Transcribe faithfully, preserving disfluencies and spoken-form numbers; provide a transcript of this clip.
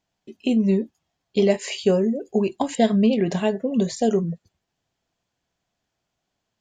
haineux et la fiole où est enfermé le dragon de Salomon.